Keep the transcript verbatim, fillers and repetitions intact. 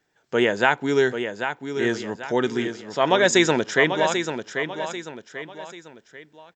But yeah, Zach Wheeler. But yeah, Zach Wheeler is yeah, reportedly. Is so I'm not gonna say he's on the trade block. I'm not gonna say he's on the trade block. I'm not gonna say he's on the trade block.